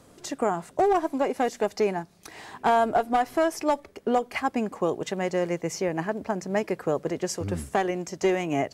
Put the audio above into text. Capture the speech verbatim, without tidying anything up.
Photograph. Oh, I haven't got your photograph, Dina. Um, of my first log, log cabin quilt, which I made earlier this year, and I hadn't planned to make a quilt, but it just sort mm. of fell into doing it.